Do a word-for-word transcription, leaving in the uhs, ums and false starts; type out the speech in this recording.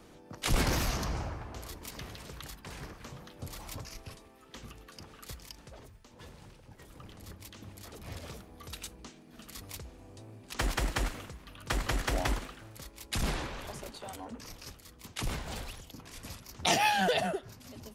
What's that turn on?